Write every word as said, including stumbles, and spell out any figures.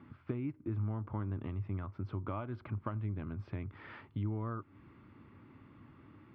faith is more important than anything else. And so God is confronting them and saying, your